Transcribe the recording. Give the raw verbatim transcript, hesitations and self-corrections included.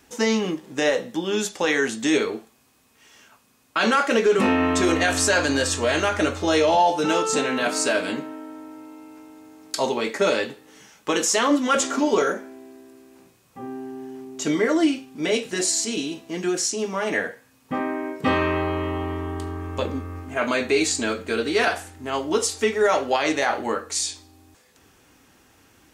thing that blues players do, I'm not going to go to, to an F seven this way. I'm not going to play all the notes in an F seven, although I could, but it sounds much cooler to merely make this C into a C minor, but have my bass note go to the F. Now let's figure out why that works.